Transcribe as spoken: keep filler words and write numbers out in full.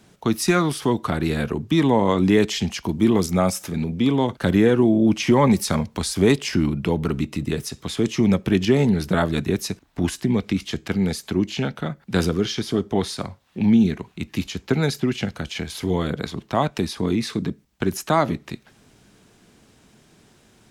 koji cijelu svoju karijeru, bilo liječničku, bilo znanstvenu, bilo karijeru u učionicama, posvećuju dobrobiti djece, posvećuju unapređenju zdravlja djece, pustimo tih četrnaest stručnjaka da završe svoj posao u miru. I tih četrnaest stručnjaka će svoje rezultate i svoje ishode predstaviti.